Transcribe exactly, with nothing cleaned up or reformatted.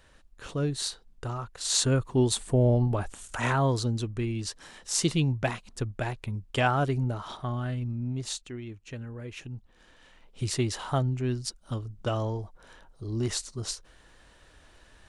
Close, dark circles formed by thousands of bees sitting back to back and guarding the high mystery of generation. He sees hundreds of dull, listless